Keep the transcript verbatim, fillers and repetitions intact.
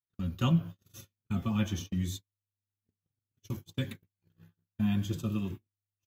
kind of done, uh, but I just use a chopstick and just a little